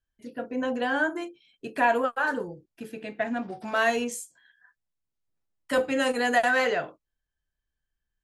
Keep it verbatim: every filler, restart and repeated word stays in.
entre Campina Grande e Caruaru, que fica em Pernambuco, mas Campina Grande é melhor.